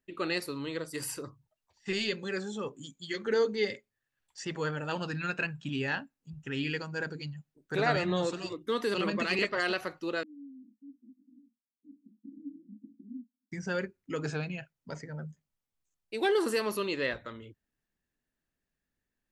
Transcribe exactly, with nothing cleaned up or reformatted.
Y con eso, es muy gracioso. Sí, es muy gracioso. Y, y yo creo que, sí, pues es verdad, uno tenía una tranquilidad increíble cuando era pequeño. Pero Claro, también no no, solo, tú, tú no te solamente preocuparás que quería pagar la factura. sin saber lo que se venía, básicamente. Igual nos hacíamos una idea también.